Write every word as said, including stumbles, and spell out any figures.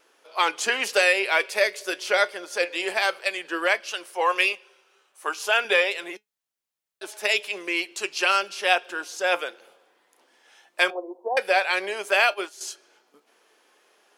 On Tuesday, I texted Chuck and said, do you have any direction for me for Sunday? And he was taking me to John chapter seven. And when he said that, I knew that was